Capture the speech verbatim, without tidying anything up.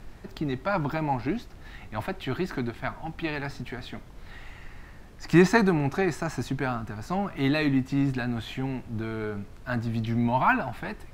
qui n'est pas vraiment juste, et en fait tu risques de faire empirer la situation. Ce qu'il essaie de montrer, et ça c'est super intéressant, et là il utilise la notion d'individu moral en fait,